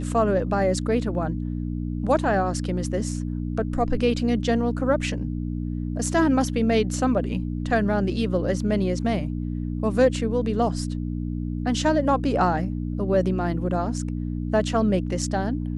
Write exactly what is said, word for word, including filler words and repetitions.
follow it by as great a one. What I ask him is this, but propagating a general corruption. A stand must be made somebody, turn round the evil as many as may, or virtue will be lost. And shall it not be I, a worthy mind would ask, that shall make this stand?